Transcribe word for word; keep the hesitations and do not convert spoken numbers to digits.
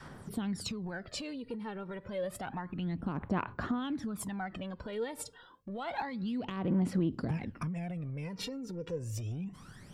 songs to work to, you can head over to playlist dot marketing o'clock dot com to listen to Marketing a Playlist. What are you adding this week, Greg? I'm adding Mansions with a Z.